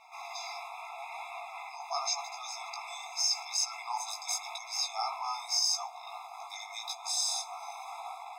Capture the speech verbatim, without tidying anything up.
Para a gente trazer também seleção e novos destinos de armas são inéditos.